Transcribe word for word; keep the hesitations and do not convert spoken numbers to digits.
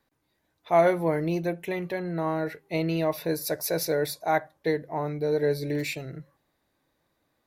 However, neither Clinton nor any of his successors acted on the resolution.